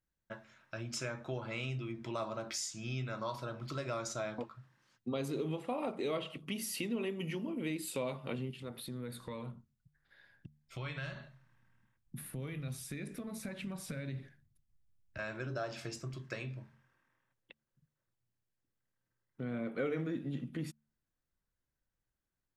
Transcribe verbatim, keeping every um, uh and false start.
A gente saía correndo e pulava na piscina. Nossa, era muito legal essa época. Mas eu vou falar, eu acho que piscina eu lembro de uma vez só, a gente na piscina da escola. Foi, né? Foi na sexta ou na sétima série. É verdade, faz tanto tempo. É, eu lembro de piscina.